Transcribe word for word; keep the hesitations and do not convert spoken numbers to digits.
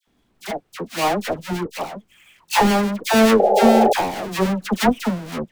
that it was and who it was. And uh, the uh, young professional was